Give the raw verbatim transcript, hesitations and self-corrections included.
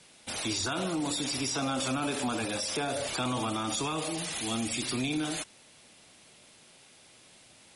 Izany no mahasotsika isan'andro isan'andro eto Madagasikara ka anaovana antso avo ho an'ny fitoniana